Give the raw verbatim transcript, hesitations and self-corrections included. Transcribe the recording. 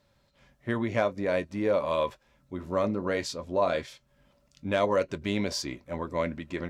Here we have the idea of we've run the race of life. Now we're at the Bema seat, and we're going to be given